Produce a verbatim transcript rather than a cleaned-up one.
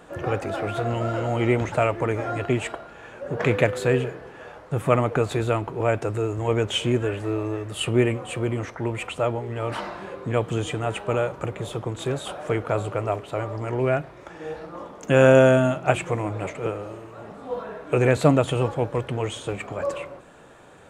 coletivos. Não, não iríamos estar a pôr em risco o que quer que seja, de forma que a decisão correta de não haver descidas, de, de subirem, subirem os clubes que estavam melhor, melhor posicionados para, para que isso acontecesse, foi o caso do Candal, que estava em primeiro lugar. Uh, acho que foram, uh, a direção da Associação de Futebol Porto tomou as decisões corretas.